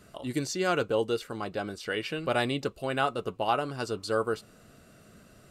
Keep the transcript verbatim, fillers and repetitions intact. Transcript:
You can see how to build this from my demonstration, but I need to point out that the bottom has observers